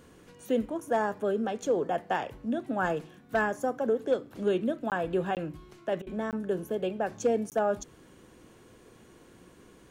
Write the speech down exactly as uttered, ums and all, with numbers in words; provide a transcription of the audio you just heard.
xuyên quốc gia với máy chủ đặt tại nước ngoài và do các đối tượng người nước ngoài điều hành. Tại Việt Nam, đường dây đánh bạc trên do